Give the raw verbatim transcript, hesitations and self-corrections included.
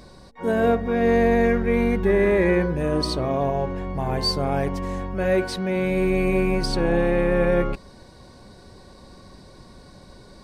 The very dimness of my sight makes me sick.